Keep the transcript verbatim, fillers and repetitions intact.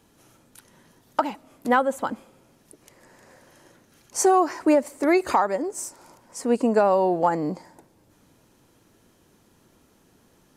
Okay, now this one. So we have three carbons, so we can go one,